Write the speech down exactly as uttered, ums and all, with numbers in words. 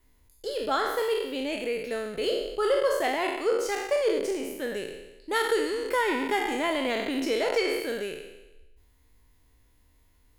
ఈ బాల్సమిక్ వినైగ్రేట్లో ఉండే పులుపు సలాడ్కు చక్కని రుచిని ఇస్తుంది, నాకు ఇంకా ఇంకా తినాలని అనిపించేలా చేస్తుంది.